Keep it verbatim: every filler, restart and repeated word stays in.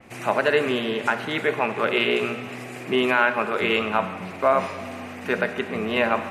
เขาก็จะได้มีอาชีพเป็นของตัวเองมีงานของตัวเองครับก็เศรษฐกิจอย่างนี้ครับ